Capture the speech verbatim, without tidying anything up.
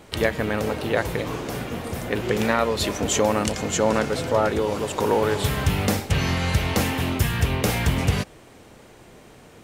Maquillaje, menos maquillaje, el peinado, si funciona, no funciona, el vestuario, los colores.